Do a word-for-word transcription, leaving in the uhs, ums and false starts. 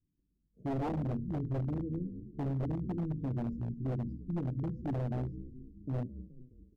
Jugando y recuerdo tendrán que vencer las anteriores y adversidades o